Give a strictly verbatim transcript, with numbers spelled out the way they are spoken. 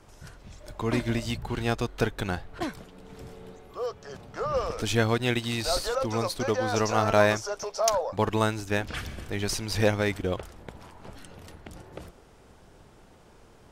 Kolik lidí kurňa to trkne. Protože hodně lidí z tuhle tu dobu zrovna hraje Borderlands dva, takže jsem zvědavej kdo.